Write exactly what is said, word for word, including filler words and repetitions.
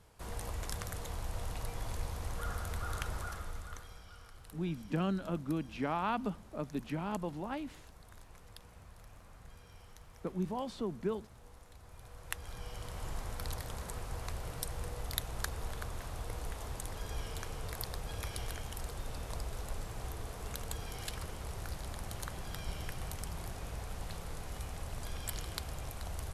We've done a good job of the job of life, but we've also built